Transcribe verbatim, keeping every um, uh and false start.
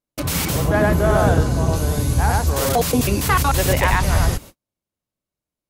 What that does on the asteroid is the asteroid